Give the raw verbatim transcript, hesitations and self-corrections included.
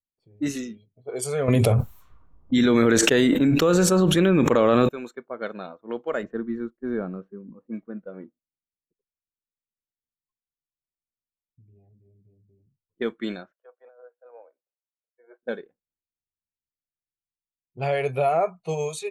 Sí, Y sí, sí, eso, eso se ve bonito. y lo mejor es que hay en todas estas opciones, no, por ahora no tenemos que pagar nada, solo por ahí servicios que se van a hacer unos cincuenta mil. Bien, bien, bien, bien. ¿Qué opinas? ¿Qué opinas de este momento? ¿Qué te gustaría? La verdad, todo